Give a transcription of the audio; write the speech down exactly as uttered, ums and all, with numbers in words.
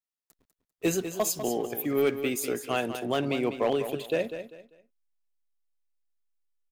Is it possible if you would be so kind to lend me your brolly for today?